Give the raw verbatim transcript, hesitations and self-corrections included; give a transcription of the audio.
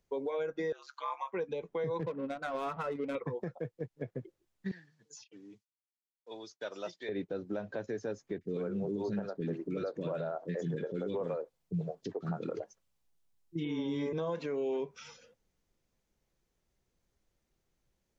pongo a ver videos cómo aprender fuego con una navaja y una roca. Sí. O buscar las piedritas blancas esas que todo el mundo usa en las películas para encender fuego, como chocándolas. Y no, yo...